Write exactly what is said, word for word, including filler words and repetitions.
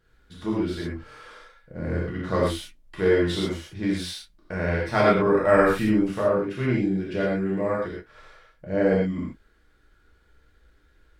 as good as him, uh, because players of his uh, calibre are few and far between in the January market. Um,